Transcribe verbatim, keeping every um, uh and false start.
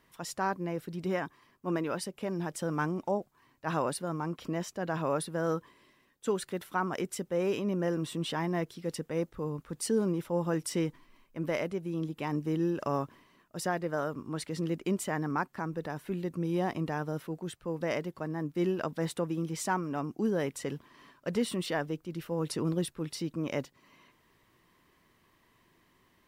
fra starten af, fordi det her, må man jo også erkende, har taget mange år. Der har også været mange knaster, der har også været to skridt frem og et tilbage indimellem, synes jeg, når jeg kigger tilbage på, på tiden i forhold til, jamen, hvad er det, vi egentlig gerne vil, og, og så har det været måske sådan lidt interne magtkampe, der har fyldt lidt mere, end der har været fokus på, hvad er det, Grønland vil, og hvad står vi egentlig sammen om udad til. Og det synes jeg er vigtigt i forhold til udenrigspolitikken, at